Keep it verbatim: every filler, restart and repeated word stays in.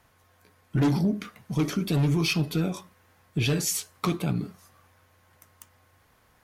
Le groupe recrute un nouveau chanteur, Jess Cotham.